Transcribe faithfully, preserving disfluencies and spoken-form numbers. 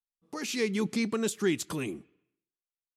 Appreciate you keeping the streets clean.